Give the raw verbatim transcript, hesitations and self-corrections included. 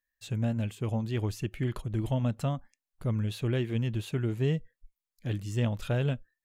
Semaine, elles se rendirent au sépulcre de grand matin, comme le soleil venait de se lever. Elles disaient entre elles,